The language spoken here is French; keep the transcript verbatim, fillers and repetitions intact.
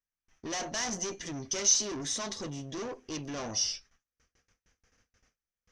La base des plumes cachées au centre du dos est blanche.